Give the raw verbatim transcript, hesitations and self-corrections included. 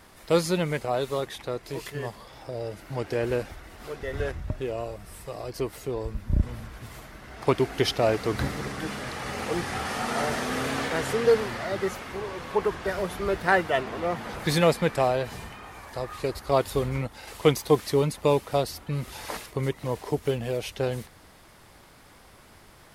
Das ist eine Metallwerkstatt. Ich okay. mache äh, Modelle. Modelle? Ja, für, also für ähm, Produktgestaltung. Und äh, was sind denn äh, das Produkte aus Metall dann, oder? Die sind aus Metall. Da habe ich jetzt gerade so einen Konstruktionsbaukasten, womit wir Kuppeln herstellen.